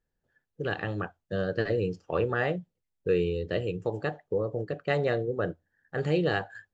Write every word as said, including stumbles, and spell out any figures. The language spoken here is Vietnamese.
tức là ăn mặc ờ, thể hiện thoải mái, rồi thể hiện phong cách của phong cách cá nhân của mình. Anh thấy là